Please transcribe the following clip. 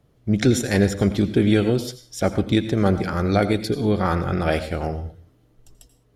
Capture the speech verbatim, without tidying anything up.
Mittels eines Computervirus sabotierte man die Anlage zur Urananreicherung.